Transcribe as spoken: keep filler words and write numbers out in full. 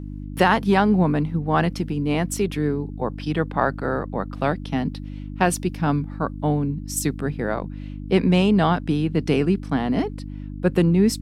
That young woman who wanted to be Nancy Drew or Peter Parker or Clark Kent has become her own superhero. It may not be the Daily Planet, but the news